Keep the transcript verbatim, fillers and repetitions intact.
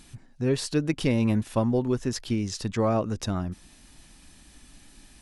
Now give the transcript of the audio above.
There stood the king and fumbled with his keys to draw out the time.